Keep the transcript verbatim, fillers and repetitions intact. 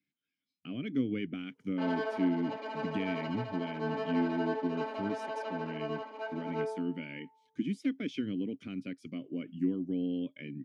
I want to go way back, though, to the beginning when you were first exploring running a survey. Could you start by sharing a little context about what your role and